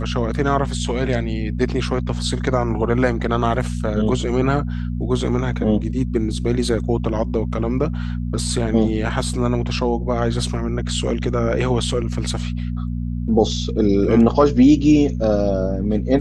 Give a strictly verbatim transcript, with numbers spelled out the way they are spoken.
شوقتني اعرف السؤال، يعني اديتني شويه تفاصيل كده عن الغوريلا، يمكن انا عارف آه، مم. جزء منها، وجزء منها كان مم. جديد بالنسبه لي زي قوه العضه والكلام ده. بس مم. يعني حاسس ان انا متشوق بقى، عايز اسمع منك السؤال كده، ايه هو السؤال الفلسفي؟ بص، ال- مم. النقاش بيجي آه، من